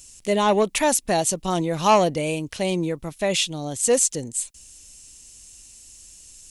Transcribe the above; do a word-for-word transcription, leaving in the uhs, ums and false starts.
then I will trespass upon your holiday and claim your professional assistance.